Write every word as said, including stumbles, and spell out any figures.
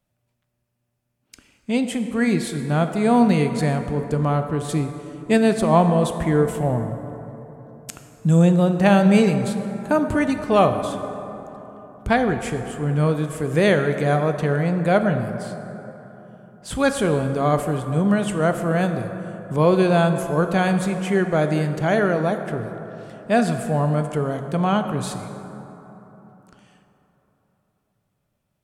Ancient Greece is not the only example of democracy in its almost pure form. New England town meetings come pretty close. Pirate ships were noted for their egalitarian governance. Switzerland offers numerous referenda, voted on four times each year by the entire electorate, as a form of direct democracy.